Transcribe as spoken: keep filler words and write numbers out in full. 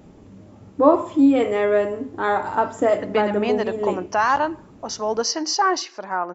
Both he and Aaron are upset by the movie length. Het binne minder de commentaren as wol de sensasjeferhalen